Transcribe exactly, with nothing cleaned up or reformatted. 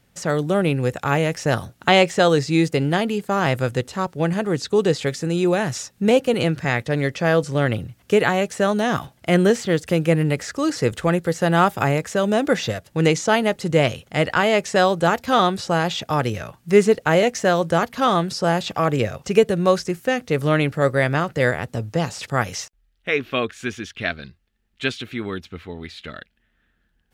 are learning with I X L. I X L is used in ninety-five of the top one hundred school districts in the U S. Make an impact on your child's learning. Get I X L now. And listeners can get an exclusive twenty percent off I X L membership when they sign up today at IXL.com slash audio. Visit IXL.com slash audio to get the most effective learning program out there at the best price. Hey folks, this is Kevin. Just a few words before we start.